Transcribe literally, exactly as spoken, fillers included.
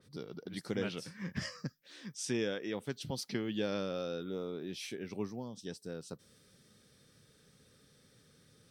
de, de, du collège. C'est euh, et en fait, je pense qu'il y a, le, je, je rejoins, il y a cette, ça